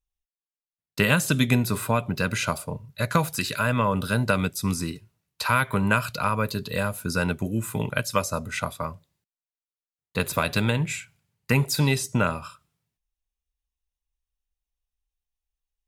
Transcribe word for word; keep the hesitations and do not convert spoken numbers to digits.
Der Erste beginnt sofort mit der Beschaffung. Er kauft sich Eimer und rennt damit zum See. Tag und Nacht arbeitet er für seine Berufung als Wasserbeschaffer. Der zweite Mensch denkt zunächst nach.